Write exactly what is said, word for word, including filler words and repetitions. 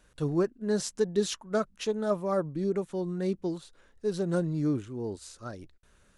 To witness the destruction of our beautiful Naples is an unusual sight.